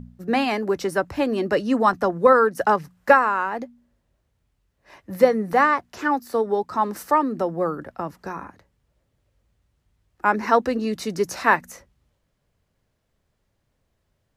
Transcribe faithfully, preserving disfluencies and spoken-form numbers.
man, which is opinion, but you want the words of God, then that counsel will come from the word of God. I'm helping you to detect